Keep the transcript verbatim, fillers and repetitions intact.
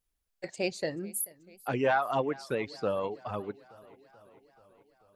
Expectations. Uh, yeah, I would say so. I would